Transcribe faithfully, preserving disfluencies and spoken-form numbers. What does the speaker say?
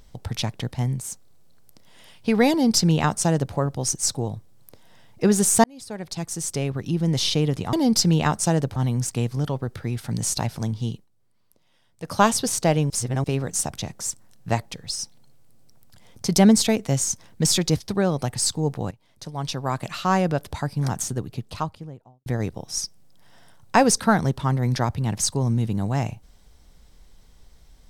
projector pens. He ran into me outside of the portables at school. It was a sunny sort of Texas day where even the shade of the ran into me outside of the awnings gave little reprieve from the stifling heat. The class was studying one of my favorite subjects, vectors. To demonstrate this, Mister Diff thrilled like a schoolboy to launch a rocket high above the parking lot so that we could calculate all variables. I was currently pondering dropping out of school and moving away.